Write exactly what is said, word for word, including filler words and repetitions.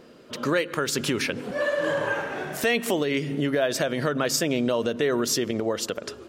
Great persecution. Thankfully, you guys, having heard my singing, know that they are receiving the worst of it.